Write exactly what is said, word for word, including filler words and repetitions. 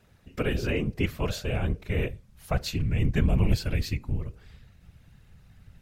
presenti, forse anche facilmente, ma non ne sarei sicuro.